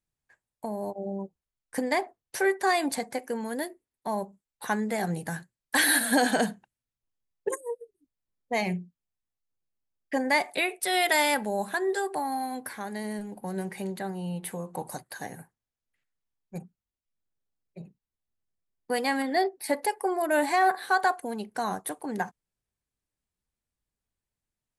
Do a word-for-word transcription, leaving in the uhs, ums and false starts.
어, 근데 풀타임 재택근무는 어, 반대합니다. 네. 근데 일주일에 뭐 한두 번 가는 거는 굉장히 좋을 것 같아요. 네. 네. 왜냐면은 재택근무를 해, 하다 보니까 조금 나,